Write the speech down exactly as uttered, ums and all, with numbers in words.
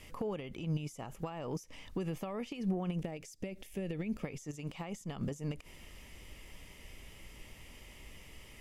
recorded in New South Wales, with authorities warning they expect further increases in case numbers in the